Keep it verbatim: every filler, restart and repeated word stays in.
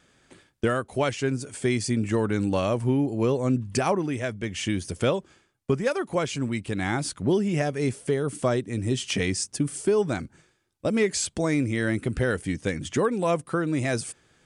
There are questions facing Jordan Love, who will undoubtedly have big shoes to fill. But the other question we can ask, will he have a fair fight in his chase to fill them? Let me explain here and compare a few things. Jordan Love currently has